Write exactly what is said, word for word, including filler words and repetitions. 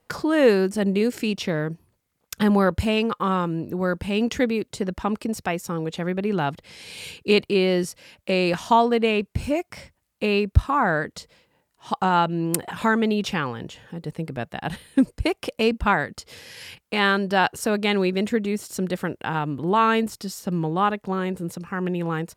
includes a new feature. And we're paying um we're paying tribute to the pumpkin spice song, which everybody loved. It is a holiday pick a part um, harmony challenge. I had to think about that. Pick a part. And uh, so again, we've introduced some different um, lines, just some melodic lines and some harmony lines.